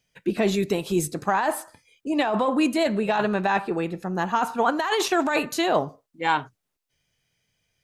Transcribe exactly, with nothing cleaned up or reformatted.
because you think he's depressed, you know, but we did. We got him evacuated from that hospital, and that is your right too. Yeah.